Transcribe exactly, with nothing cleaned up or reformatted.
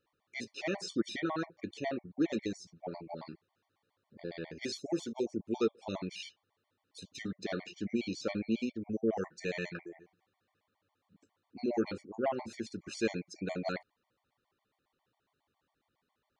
And Kenneth switched in on it, but Ken went against his one-on-one. And then he's forced to go for bullet punch to do damage to me, so I need more than more than around fifty percent, and then like